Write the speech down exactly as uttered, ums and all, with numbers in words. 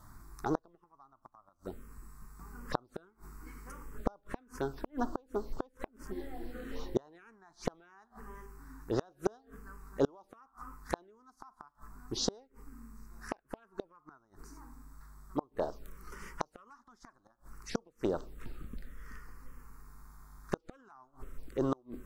أنا كم نحافظ على قطع غزة؟ خمسة؟ طيب خمسة خلينا كويسة كويس خمسة. يعني عندنا الشمال غزة، الوسط خان يونس، رفح، مش هيك؟ فايف جفرنريات. ممتاز. هسا لاحظوا شغلة، شو بصير؟ تطلعوا إنه